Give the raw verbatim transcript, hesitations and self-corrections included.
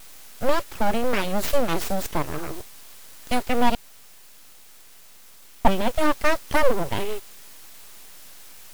मैं थोड़ी मायूसी महसूस कर रहा हूँ क्योंकि मेरे बोलने के औकात कम हो गए हैं।